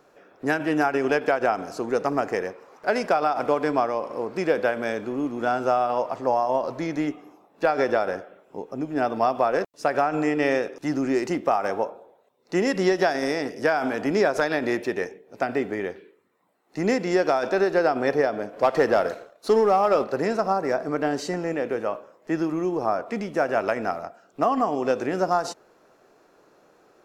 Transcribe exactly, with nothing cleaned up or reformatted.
ဉာဏ်ပညာတွေကိုလည်းပြကြမယ်ဆိုပြီးတော့သတ်မှတ်ခဲ့တယ်အဲ့ဒီကာလအတော်တင်းမှာတော့ဟိုသိတဲ့အတိုင်းပဲလူလူလူဒန်းစားရောအလွှာရောအသီးသီးပြခဲ့ကြတယ်ဟိုအနုပညာသမားပါတယ်စိုက်ကားနင်းတဲ့ပြည်သူတွေအထိပါတယ်ပေါ့ဒီနေ့ဒီရက်ကျရင်ရရမယ်ဒီနေ့က silent day ဖြစ်တယ်အတန်တိတ်ပေးတယ်ဒီနေ့ဒီရက်ကတက်တက်ကြကြမဲထည့်ရမယ်သွားထည့်ကြတယ်ဆိုလိုတာကတော့သတင်းစကားတွေကအင်မတန်ရှင်းလင်းတဲ့အတွက်ကြောင့်ပြည်သူလူထုဟာတိတိကျကျလိုက်နာတာနောက်နောက်ကိုလည်းသတင်းစကား